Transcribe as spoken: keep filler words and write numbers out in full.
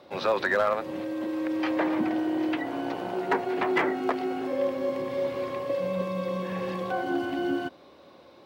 Themselves to get out of it?